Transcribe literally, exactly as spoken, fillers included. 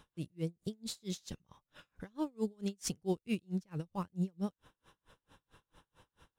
底原因是什么？然后如果你请过育婴假的话，你有没有